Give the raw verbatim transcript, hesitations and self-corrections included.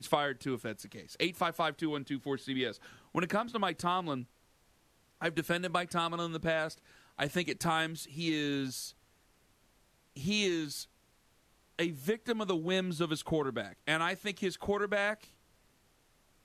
fired too if that's the case. eight five five, two one two, four C B S. When it comes to Mike Tomlin, I've defended Mike Tomlin in the past. I think at times he is he is a victim of the whims of his quarterback. And I think his quarterback